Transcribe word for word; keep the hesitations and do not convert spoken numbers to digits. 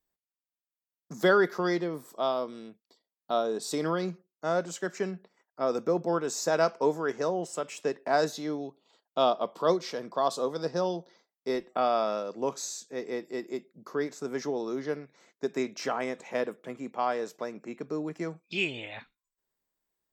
very creative um, uh, scenery uh, description. Uh, the billboard is set up over a hill such that as you uh, approach and cross over the hill, it uh, looks it, it it creates the visual illusion that the giant head of Pinkie Pie is playing peekaboo with you. Yeah.